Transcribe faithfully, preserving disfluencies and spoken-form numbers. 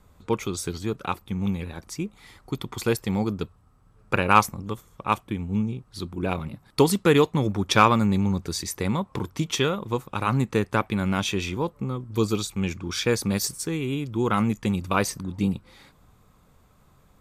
Почва да се развиват автоимунни реакции, които последствие могат да прераснат в автоимунни заболявания. Този период на обучаване на имунната система протича в ранните етапи на нашия живот на възраст между шест месеца и до ранните ни двайсет години.